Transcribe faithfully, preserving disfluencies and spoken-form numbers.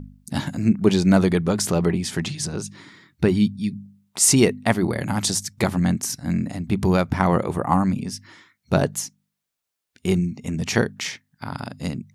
which is another good book, Celebrities for Jesus. But you, you see it everywhere, not just governments and, and people who have power over armies, but in in the church, uh, in